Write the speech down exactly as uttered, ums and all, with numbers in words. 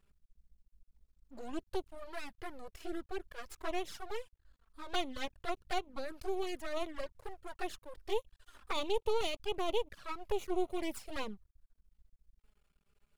গুরুত্বপূর্ণ একটা নথির উপর কাজ করার সময় আমার ল্যাপটপটা বন্ধ হয়ে যাওয়ার লক্ষণ প্রকাশ করতে আমি তো একেবারে ঘামতে শুরু করেছিলাম।